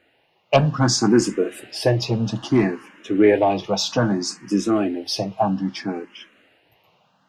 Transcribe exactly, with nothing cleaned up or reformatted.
Empress Elizabeth sent him to Kiev to realize Rastrelli's design of Saint Andrew Church.